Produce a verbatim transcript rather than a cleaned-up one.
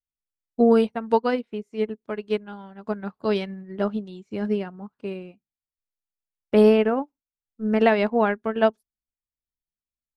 Uy, está un poco difícil porque no, no conozco bien los inicios, digamos que, pero me la voy a jugar por la, op-